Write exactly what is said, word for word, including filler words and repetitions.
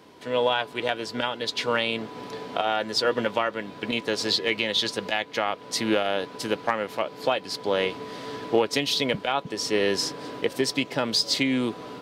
In real life, we'd have this mountainous terrain uh, and this urban environment beneath us. Is, again, it's just a backdrop to uh, to the primary flight display. But what's interesting about this is if this becomes too